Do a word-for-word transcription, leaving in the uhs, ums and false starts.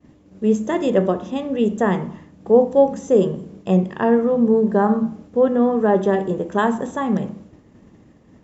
We studied about Henry Tan, Goh Poh Seng, and Arumugam Ponnu Rajah in the class assignment